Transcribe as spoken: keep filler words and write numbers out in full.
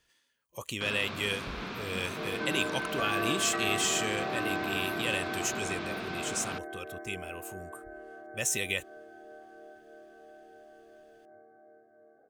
akivel egy ö, ö, elég aktuális és ö, eléggé jelentős közérdeklődésre számot tartó témáról fogunk beszélgetni.